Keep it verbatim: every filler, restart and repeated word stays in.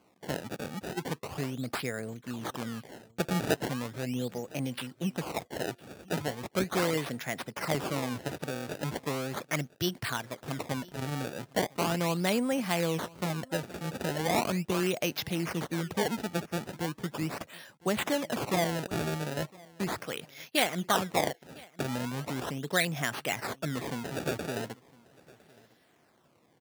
It's a key material used in the construction of renewable energy infrastructure, as well as bridges and transportation, hospitals and schools, and a big part of it comes from iron. The iron ore mainly hails from Western Australia, and B H P says the importance of the sensibly produced Western Australian iron ore is clear. Yeah, and by that, reducing the greenhouse gas emissions.